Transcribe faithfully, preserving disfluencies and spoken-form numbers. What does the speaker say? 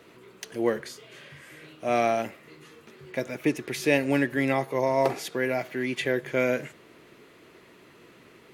It works. Uh, got that fifty percent wintergreen alcohol sprayed after each haircut.